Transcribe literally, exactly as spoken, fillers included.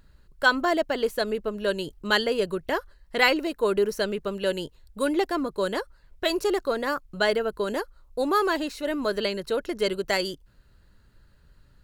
కంభాలపల్లె సమీపంలోని మల్లయ్య గుట్ట, రైల్వే కోడూరు సమీపంలోని గుండ్లకమ్మ కోన, పెంచలకోన, భైరవకోన, ఉమామహేశ్వరం మొదలైన చోట్ల జరుగుతాయి.